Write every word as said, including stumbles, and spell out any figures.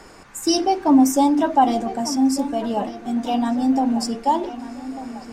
Sirve como centro para educación superior, entrenamiento musical